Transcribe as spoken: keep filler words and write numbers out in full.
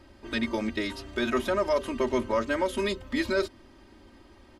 կոմիտեից։ Պետրոսյանը վաթսուն տոկոս բաժնեմաս ունի, բիզնես